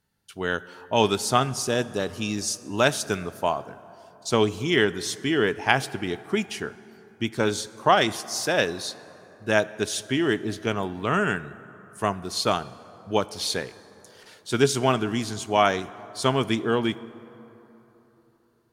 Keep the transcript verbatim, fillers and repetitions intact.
where, oh, the Son said that he's less than the Father. So here the Spirit has to be a creature, because Christ says that the Spirit is going to learn from the Son what to say. So this is one of the reasons why some of the early